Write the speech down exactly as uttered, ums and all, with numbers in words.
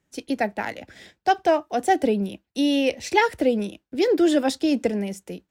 і так далі. Тобто, оце тройні. І шлях тройні, він дуже важкий і тернистий.